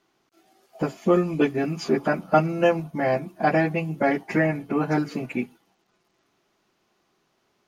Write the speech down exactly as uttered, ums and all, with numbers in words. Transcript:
The film begins with an unnamed man arriving by train to Helsinki.